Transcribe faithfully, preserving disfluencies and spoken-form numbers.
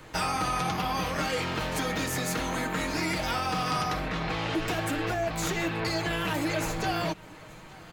Alright, so this is who we really are. We got some bad shit in our history.